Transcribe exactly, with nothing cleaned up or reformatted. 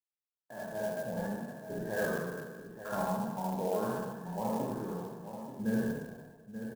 At that point, the terrorists come on board. And what do we do? Miss